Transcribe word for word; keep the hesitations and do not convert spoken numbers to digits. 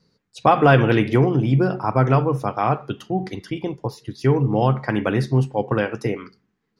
Zwar bleiben Religion, Liebe, Aberglaube, Verrat, Betrug, Intrigen, Prostitution, Mord, Kannibalismus populäre Themen.